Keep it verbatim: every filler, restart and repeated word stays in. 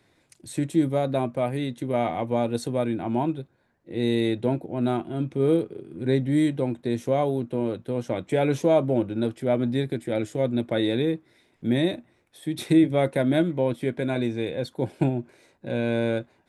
Si tu vas dans Paris, tu vas avoir recevoir une amende. Et donc, on a un peu réduit donc, tes choix ou ton, ton choix. Tu as le choix, bon, de ne, tu vas me dire que tu as le choix de ne pas y aller, mais si tu y vas quand même, bon, tu es pénalisé. Est-ce qu'on... euh,